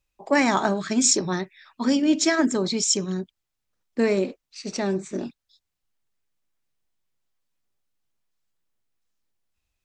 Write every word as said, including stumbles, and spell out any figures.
怪啊，呃，我很喜欢，我会因为这样子我就喜欢，对，是这样子。